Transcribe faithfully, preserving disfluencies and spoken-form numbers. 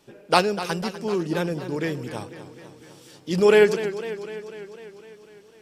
나는 반딧불이라는 노래입니다. 이 노래를 듣고